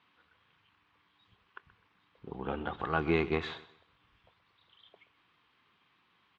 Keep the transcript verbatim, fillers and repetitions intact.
Mudah-mudahan dapat lagi ya guys.